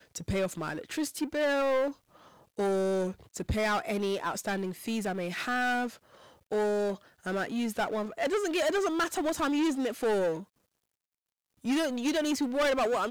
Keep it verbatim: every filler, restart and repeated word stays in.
to pay off my electricity bill, or to pay out any outstanding fees I may have, or I might use that one. It doesn't get, it doesn't matter what I'm using it for. You don't, you don't need to worry about what I'm